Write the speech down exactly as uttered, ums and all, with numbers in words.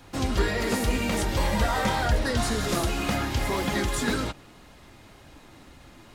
Nothing too hard for you to